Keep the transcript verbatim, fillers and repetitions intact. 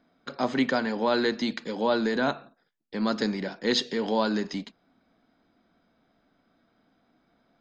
Afrikan hegoaldetik hegoaldera ematen dira, ez hegoaldetik.